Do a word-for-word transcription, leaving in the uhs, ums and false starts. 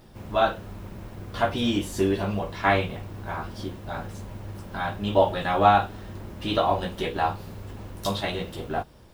ว่าถ้าพี่ซื้อทั้งหมดให้เนี่ยอ่าคิดอ่าอ่านี่บอกเลยนะว่าพี่ต้องเอาเงินเก็บแล้วต้องใช้เงินเก็บแล้ว